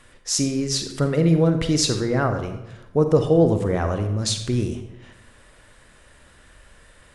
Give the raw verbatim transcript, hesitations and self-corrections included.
sees, from any one piece of reality, what the whole of reality must be.